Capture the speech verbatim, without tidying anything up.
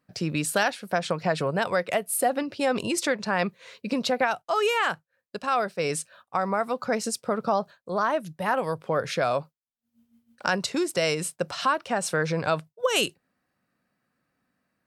TV slash Professional Casual Network at seven p.m. Eastern Time, you can check out, oh yeah, The Power Phase, our Marvel Crisis Protocol live battle report show. On Tuesdays, the podcast version of Wait,